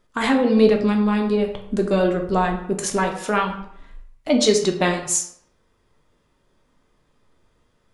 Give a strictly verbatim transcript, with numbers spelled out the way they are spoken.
I haven't made up my mind yet, the girl replied with a slight frown. It just depends.